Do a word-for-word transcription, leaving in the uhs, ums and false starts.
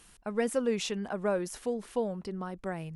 A resolution arose full-formed in my brain.